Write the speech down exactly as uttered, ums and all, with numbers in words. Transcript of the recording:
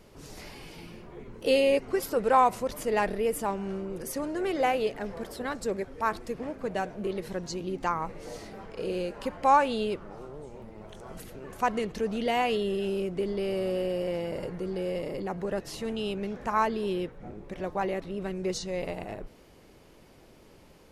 E questo però forse l'ha resa, un... secondo me lei è un personaggio che parte comunque da delle fragilità e che poi fa dentro di lei delle, delle elaborazioni mentali per la quale arriva invece